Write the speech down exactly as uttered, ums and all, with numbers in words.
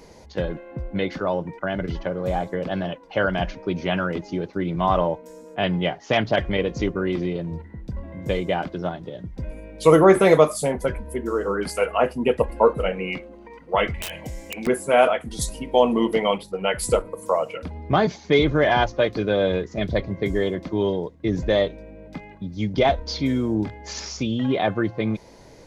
to make sure all of the parameters are totally accurate, and then it parametrically generates you a three D model. And yeah, Samtec made it super easy, and they got designed in. So the great thing about the Samtec configurator is that I can get the part that I need right now. And with that, I can just keep on moving on to the next step of the project. My favorite aspect of the Samtec configurator tool is that you get to see everything